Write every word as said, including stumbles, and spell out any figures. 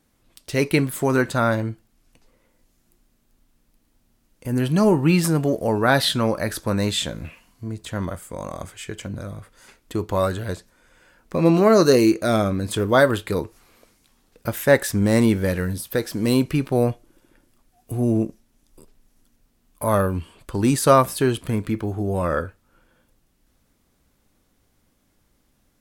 taken before their time, and there's no reasonable or rational explanation. Let me turn my phone off. I should turn that off. Do apologize. But Memorial Day um, and Survivor's Guilt affects many veterans, affects many people who are police officers, many people who are